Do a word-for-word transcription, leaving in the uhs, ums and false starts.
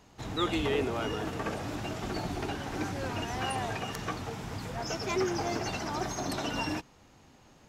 Brookie也in的外卖。是啊，两个千的超市。